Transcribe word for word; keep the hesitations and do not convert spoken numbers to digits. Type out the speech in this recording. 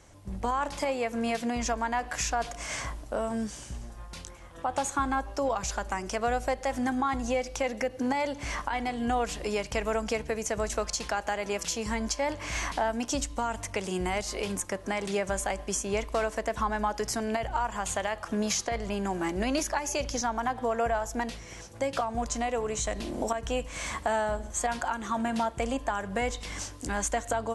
Բարդ է եւ միևնույն ժամանակ շատ պատասխանատու աշխատանք է, որովհետև նման երգեր գտնել, այն էլ նոր երգեր, որոնք երբևիցե ոչ ոք չի կատարել եւ չի հնչել, մի քիչ բարդ կլիներ ինձ գտնել եւս այդպիսի երգ, որովհետև համեմատություններ առհասարակ միշտ էլ լինում են։ Նույնիսկ այս երգի ժամանակ բոլորը ասում են, դե կամուրջները ուրիշ են, ուղղակի սրանք անհամեմատելի տարբեր ստեղծագործություններ